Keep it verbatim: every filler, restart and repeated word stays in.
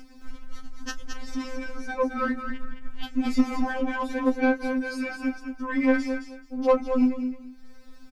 This is my now six X and this is three X one one.